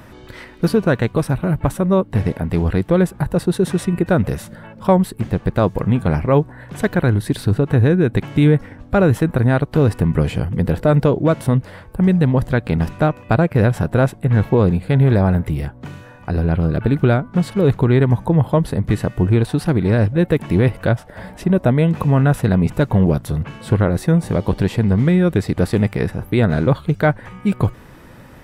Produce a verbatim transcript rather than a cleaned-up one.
Resulta que hay cosas raras pasando desde antiguos rituales hasta sucesos inquietantes. Holmes, interpretado por Nicholas Rowe, saca a relucir sus dotes de detective para desentrañar todo este embrollo. Mientras tanto, Watson también demuestra que no está para quedarse atrás en el juego del ingenio y la valentía. A lo largo de la película, no solo descubriremos cómo Holmes empieza a pulir sus habilidades detectivescas, sino también cómo nace la amistad con Watson. Su relación se va construyendo en medio de situaciones que desafían la lógica y costumbre.